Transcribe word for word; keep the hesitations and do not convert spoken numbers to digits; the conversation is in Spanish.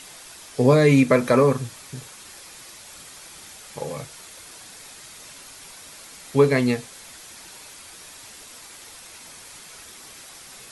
Joder, y para el calor. Joder. Fue caña.